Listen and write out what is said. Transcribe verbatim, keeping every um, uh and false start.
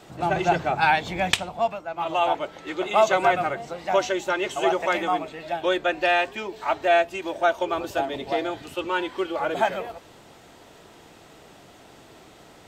انت ايشك ايشك خبز الله اكبر يقول ايش ما يترك خوش انسان يكسو له فايده من بوي بنداتي عبداتي بو خوي خوما مسلماني كيما مسلماني كله عربي